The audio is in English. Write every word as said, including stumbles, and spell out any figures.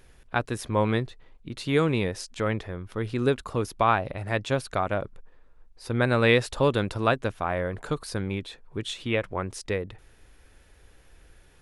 At this moment Eteoneus joined him, for he lived close by and had just got up. So Menelaus told him to light the fire and cook some meat, which he at once did.